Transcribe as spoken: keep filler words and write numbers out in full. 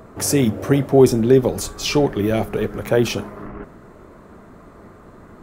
exceed pre-poisoned levels shortly after application.